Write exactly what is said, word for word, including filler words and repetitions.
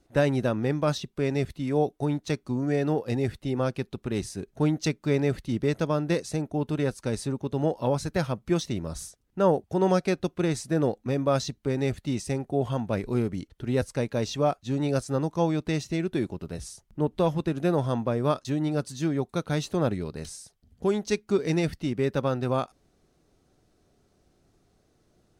だいにだんメンバーシップ エヌエフティー をコインチェック運営の エヌエフティー マーケットプレイス、コインチェック エヌエフティー ベータ版で先行取り扱いすることも合わせて発表しています。なお、このマーケットプレイスでのメンバーシップ エヌエフティー 先行販売及び取扱い開始はじゅうにがつなのかを予定しているということです。ノットアホテルでの販売はじゅうにがつじゅうよっか開始となるようです。コインチェック エヌエフティー ベータ版では